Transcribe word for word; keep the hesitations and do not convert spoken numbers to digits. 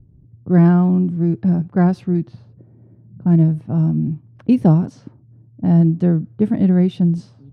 ground root, uh, grassroots kind of um, ethos, and there are different iterations